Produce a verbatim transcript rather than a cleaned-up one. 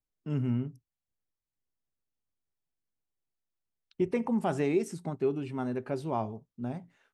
Uhum. E tem como fazer esses conteúdos de maneira casual, né?